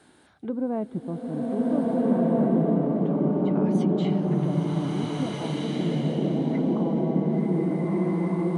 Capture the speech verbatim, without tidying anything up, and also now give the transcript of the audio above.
Dobroveče, poštovani slušalci. Ćasić.